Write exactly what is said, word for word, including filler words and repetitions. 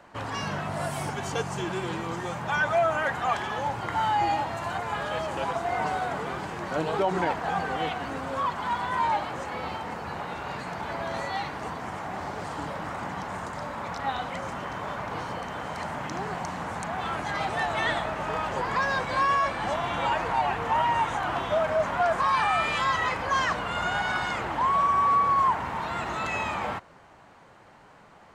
And Dominic.